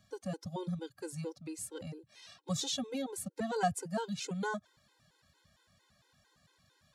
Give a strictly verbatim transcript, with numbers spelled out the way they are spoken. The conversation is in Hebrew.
התיאטרון המרכזיות בישראל. משה שמיר מספר על ההצגה הראשונה